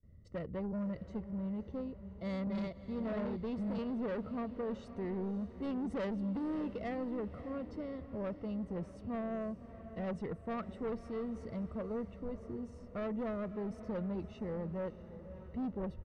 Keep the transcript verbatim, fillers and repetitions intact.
that they wanted to communicate, and it, you know, these things are accomplished through things as big as your content or things as small as your font choices and color choices. Our job is to make sure that people's